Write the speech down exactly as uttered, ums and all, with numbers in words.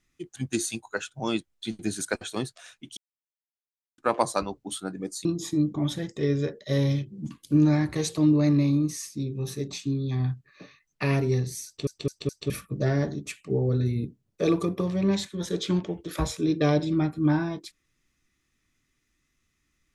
trinta e cinco questões, trinta e seis questões, e que para passar no curso, né, de medicina. Sim, sim, com certeza. É, na questão do Enem, se você tinha áreas que que que que dificuldade, tipo, ali, pelo que eu tô vendo, acho que você tinha um pouco de facilidade em matemática.